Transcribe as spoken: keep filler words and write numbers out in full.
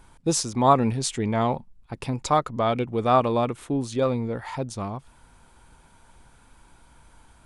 This is modern history now. I can't talk about it without a lot of fools yelling their heads off.